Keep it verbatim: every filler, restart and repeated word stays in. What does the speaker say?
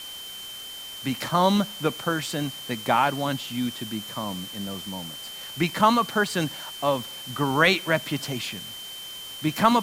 Become the person that God wants you to become in those moments. Become a person of great reputation. Become a